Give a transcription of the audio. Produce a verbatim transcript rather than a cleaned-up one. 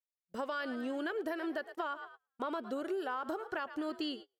भवान् न्यूनं धनं दत्त्वा मम दुर्लाभं प्राप्नोति।